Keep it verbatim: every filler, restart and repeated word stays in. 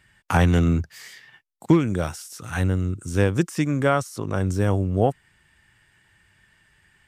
einen coolen Gast, einen sehr witzigen Gast und einen sehr humor